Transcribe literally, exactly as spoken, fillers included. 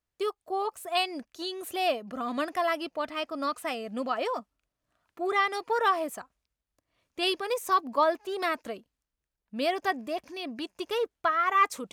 त्यो Cokes and किङ्सले भ्रमणका लागि पठाएको नक्सा हेर्नुभयो? पुरानो पो रहेछ। त्यही पनि सब गल्ती मात्रै! मेरो त देख्नेबित्तिकै पारा छुट्यो।